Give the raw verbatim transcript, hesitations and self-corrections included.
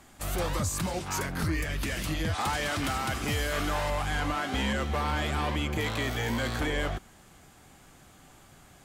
For the smoke to clear, you hear? I am not here, nor am I nearby. I'll be kicking in the clear.